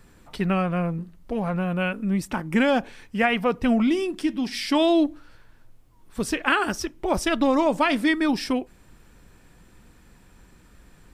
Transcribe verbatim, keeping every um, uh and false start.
aqui no, no, porra, no, no, no Instagram, e aí tem um link do show. Você, ah, você, pô, você adorou? Vai ver meu show.